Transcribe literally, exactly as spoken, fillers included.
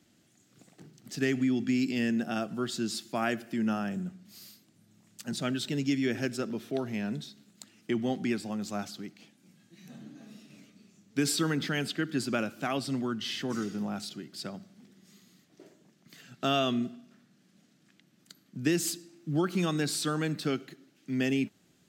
Today we will be in uh, verses five through nine. And so I'm just going to give you a heads up beforehand. It won't be as long as last week. This sermon transcript is about a thousand words shorter than last week. So um, this working on this sermon took many